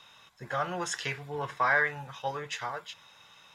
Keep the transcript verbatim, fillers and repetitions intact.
The gun was capable of firing hollow charge.